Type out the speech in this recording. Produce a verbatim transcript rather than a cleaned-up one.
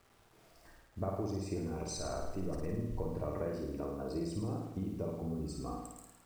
Va posicionar-se activament contra el règim del nazisme i del comunisme.